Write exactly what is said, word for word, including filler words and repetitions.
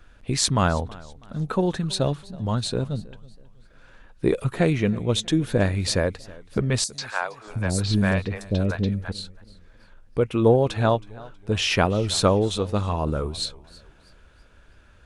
He smiled, and called himself my servant. The occasion was too fair, he said, for Mister Howe, who never spared him, to let him pass. But Lord help the shallow souls of the Harlows.